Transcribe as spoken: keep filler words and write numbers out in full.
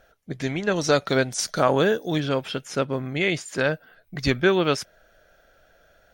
"Gdy minął zakręt skały, ujrzał przed sobą miejsce, gdzie był roz..."